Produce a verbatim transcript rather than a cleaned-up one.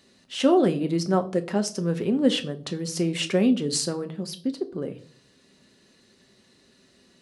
Surely it is not the custom of Englishmen to receive strangers so inhospitably.